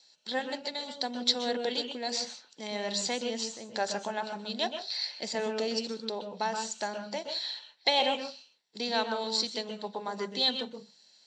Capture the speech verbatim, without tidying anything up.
Realmente me gusta mucho ver películas, eh, ver series en casa con la familia, es algo que disfruto bastante, pero digamos si tengo un poco más de tiempo,